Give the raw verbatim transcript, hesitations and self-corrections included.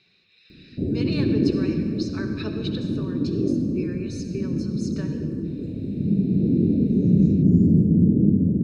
Many of its writers are published authorities in various fields of study.